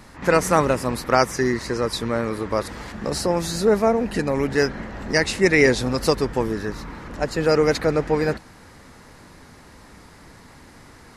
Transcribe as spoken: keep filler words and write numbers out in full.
Teraz sam wracam z pracy i się zatrzymałem, no zobacz. No są złe warunki, no ludzie jak świry jeżdżą, no co tu powiedzieć. A ciężaróweczka no powinna